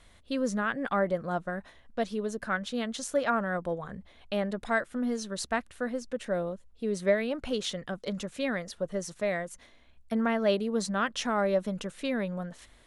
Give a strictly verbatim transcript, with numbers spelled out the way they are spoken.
He was not an ardent lover, but he was a conscientiously honorable one, and apart from his respect for his betrothed, he was very impatient of interference with his affairs, and my lady was not chary of interfering when the